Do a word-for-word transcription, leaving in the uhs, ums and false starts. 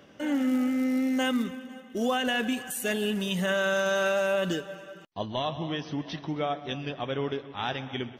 അല്ലാഹുവെ സൂക്ഷിക്കുക എന്ന് അവരോട് ആരെങ്കിലും